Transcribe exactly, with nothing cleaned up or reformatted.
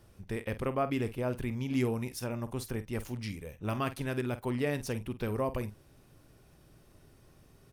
È probabile che altri milioni saranno costretti a fuggire. La macchina dell'accoglienza in tutta Europa